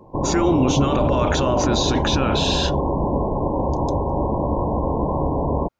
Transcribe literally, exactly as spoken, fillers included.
film was not a box office success.